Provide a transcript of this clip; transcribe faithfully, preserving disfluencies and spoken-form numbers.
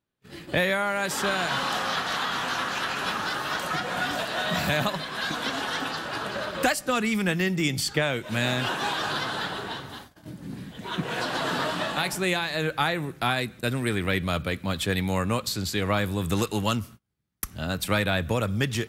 Hey, all right, I said. Hell, that's not even an Indian Scout, man. Actually, I, I, I, I don't really ride my bike much anymore, not since the arrival of the little one. Uh, that's right, I bought a midget